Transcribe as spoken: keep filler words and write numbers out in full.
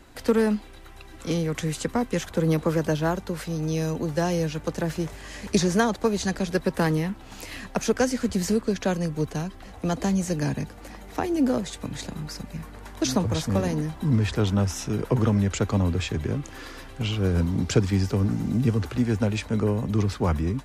który... I oczywiście papież, który nie opowiada żartów i nie udaje, że potrafi i że zna odpowiedź na każde pytanie, a przy okazji chodzi w zwykłych czarnych butach i ma tani zegarek. Fajny gość, pomyślałam sobie. Zresztą no po raz kolejny. Myślę, że nas ogromnie przekonał do siebie, że przed wizytą niewątpliwie znaliśmy go dużo słabiej.